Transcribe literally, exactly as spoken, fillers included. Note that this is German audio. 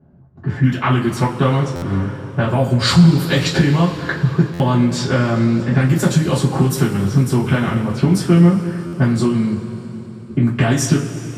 gefühlt alle gezockt damals. Mhm. War auch im Schulhof echt Thema. Und ähm, dann gibt es natürlich auch so Kurzfilme. Das sind so kleine Animationsfilme, ähm, so im, im Geiste